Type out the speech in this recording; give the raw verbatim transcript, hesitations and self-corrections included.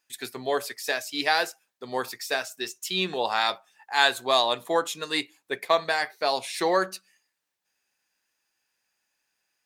because the more success he has, the more success this team will have as well. Unfortunately, the comeback fell short.